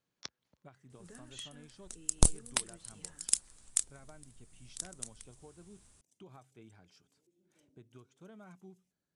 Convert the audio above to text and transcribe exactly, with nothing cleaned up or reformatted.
وقتی داستان رسانه‌ای شد پای دولت هم باز شد. روندی که پیشتر به مشکل خورده بود دو هفته‌ای حل شد. به دکتر محبوب